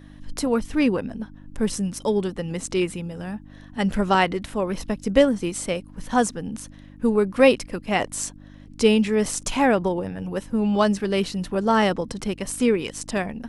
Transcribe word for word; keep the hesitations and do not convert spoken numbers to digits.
two or three women, persons older than Miss Daisy Miller, and provided for respectability's sake with husbands, who were great coquettes, dangerous, terrible women with whom one's relations were liable to take a serious turn.